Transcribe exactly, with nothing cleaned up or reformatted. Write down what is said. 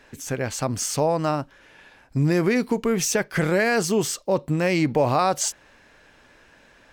царя Самсона, не викупився Крезус от неї богатств.